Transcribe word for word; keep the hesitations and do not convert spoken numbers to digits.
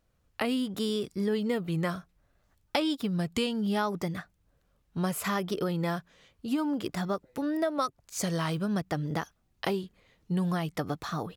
ꯑꯩꯒꯤ ꯂꯣꯏꯅꯕꯤꯅ ꯑꯩꯒꯤ ꯃꯇꯦꯡ ꯌꯥꯎꯗꯅ ꯃꯁꯥꯒꯤ ꯑꯣꯏꯅ ꯌꯨꯝꯒꯤ ꯊꯕꯛ ꯄꯨꯝꯅꯃꯛ ꯆꯂꯥꯏꯕ ꯃꯇꯝꯗ ꯑꯩ ꯅꯨꯡꯉꯥꯏꯇꯕ ꯐꯥꯎꯏ꯫